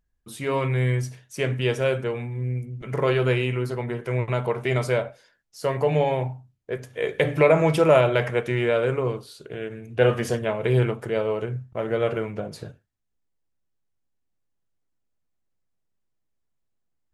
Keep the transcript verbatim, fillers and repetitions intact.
soluciones, si empieza desde un rollo de hilo y se convierte en una cortina, o sea, son como, et- e- explora mucho la, la creatividad de los, eh, de los diseñadores y de los creadores, valga la redundancia.